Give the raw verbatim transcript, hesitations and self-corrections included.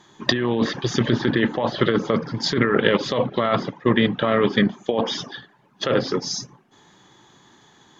Dual specificity phosphatids are considered a subclass of protein tyrosine phosphatase.